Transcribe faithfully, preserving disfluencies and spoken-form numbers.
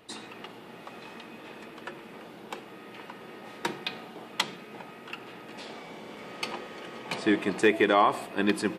So you can take it off, and it's important